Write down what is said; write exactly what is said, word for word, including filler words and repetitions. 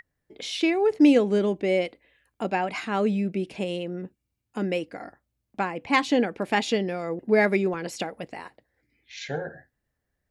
Share with me a little bit about how you became a maker, by passion or profession or wherever you want to start with that. Sure.